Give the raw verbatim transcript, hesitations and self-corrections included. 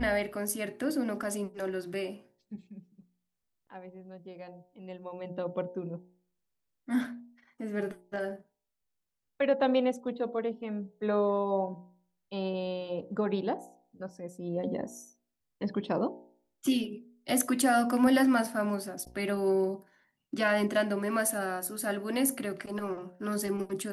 a ver conciertos, uno casi no los ve. A veces no llegan en el momento oportuno. Es verdad. Pero también escucho, por ejemplo, eh, Gorilas. No sé si hayas escuchado. Sí, he escuchado como las más famosas, pero ya adentrándome más a sus álbumes, creo que no, no sé mucho